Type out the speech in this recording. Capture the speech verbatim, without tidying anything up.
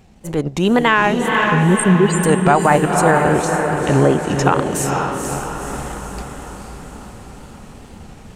has been demonized and misunderstood by white observers and lazy tongues.